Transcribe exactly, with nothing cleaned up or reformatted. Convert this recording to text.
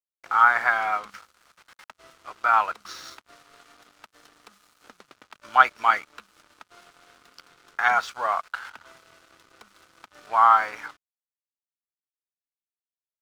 I have a Balix, Mike Mike, Ass Rock, Y